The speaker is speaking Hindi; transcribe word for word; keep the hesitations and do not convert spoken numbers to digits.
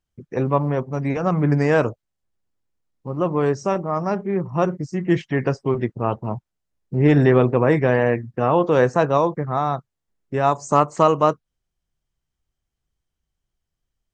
एल्बम में अपना दिया ना मिलनेयर, मतलब वैसा गाना कि हर किसी के स्टेटस को दिख रहा था। ये लेवल का भाई गाया है, गाओ तो ऐसा गाओ कि हाँ, कि आप सात साल बाद